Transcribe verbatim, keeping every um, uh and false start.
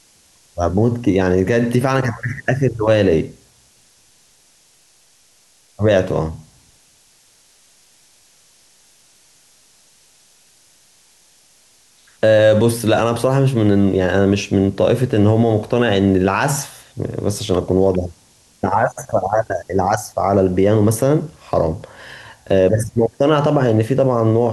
بموت ك- يعني كانت دي فعلا كانت اخر هوايه ليا. تابعته اه. آه، بص، لا انا بصراحه مش من، يعني انا مش من طائفه ان هم مقتنع ان العزف، بس عشان اكون واضح، العزف على العزف على البيانو مثلا حرام. آه، بس مقتنع طبعا ان في طبعا نوع